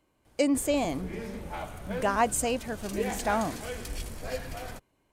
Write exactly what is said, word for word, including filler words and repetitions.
In sin, God saved her from being stoned.